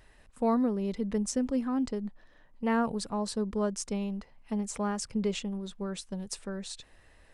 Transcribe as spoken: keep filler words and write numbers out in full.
Formerly it had been simply haunted. Now it was also blood-stained, and its last condition was worse than its first.